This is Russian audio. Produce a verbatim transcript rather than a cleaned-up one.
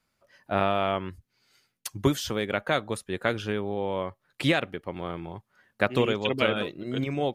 э, бывшего игрока, господи, как же его... Кьярби, по-моему, который вот э, не мог